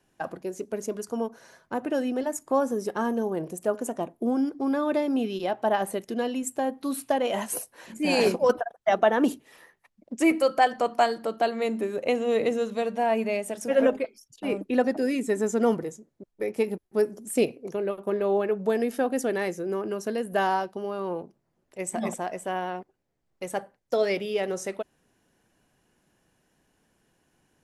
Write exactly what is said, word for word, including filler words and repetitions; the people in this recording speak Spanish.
porque siempre, siempre es como, ay, pero dime las cosas. Yo, ah, no, bueno, entonces tengo que sacar un, una hora de mi día para hacerte una lista de tus tareas, para Sí, otra tarea para mí. sí, total, total, totalmente. Eso, eso es verdad y debe ser Pero súper lo que, sí, frustrante. y lo que tú dices, esos nombres, que, que, pues, sí, con lo, con lo bueno, bueno y feo que suena eso, no, no se les da como esa, No. esa, esa, esa todería, no sé cuál